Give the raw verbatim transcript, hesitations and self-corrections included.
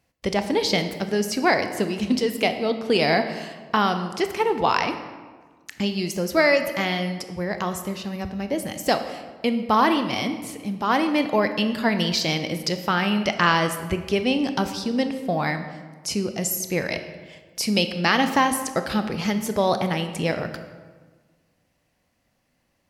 the definitions of those two words so we can just get real clear, um, just kind of why I use those words and where else they're showing up in my business. So embodiment, embodiment or incarnation is defined as the giving of human form to a spirit to make manifest or comprehensible an idea or